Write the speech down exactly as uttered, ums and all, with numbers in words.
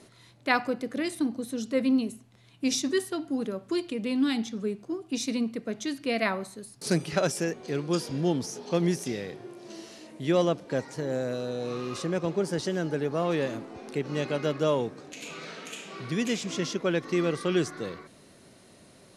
Teko tikrai sunkus uždavinys. Iš viso būrio puikiai dainuojančių vaikų išrinkti pačius geriausius. Sunkiausia ir bus mums, komisijai. Juolab, kad šiame konkurse šiandien dalyvauja kaip niekada daug. dvidešimt šeši kolektyvai ir solistai.